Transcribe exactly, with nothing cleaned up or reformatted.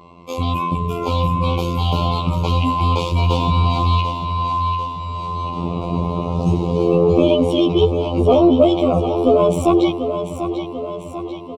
Sleepy, phone wake up for our subject, for our subject, for our subject.